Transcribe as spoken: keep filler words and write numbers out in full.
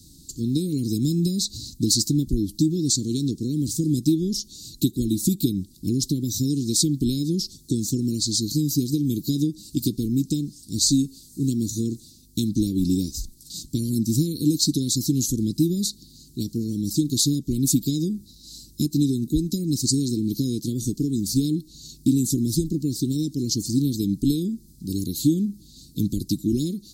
responder a las demandas del sistema productivo desarrollando programas formativos que cualifiquen a los trabajadores desempleados conforme a las exigencias del mercado y que permitan así una mejor empleabilidad. Para garantizar el éxito de las acciones formativas, la programación que se ha planificado ha tenido en cuenta las necesidades del mercado de trabajo provincial y la información proporcionada por las oficinas de empleo de la región, en particular